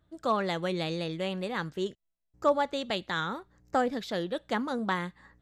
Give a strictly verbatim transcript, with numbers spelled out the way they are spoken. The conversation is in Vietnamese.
cô lại quay lại Đài Loan để làm việc. Cô Wati bày tỏ, tôi thật sự rất cảm ơn bà.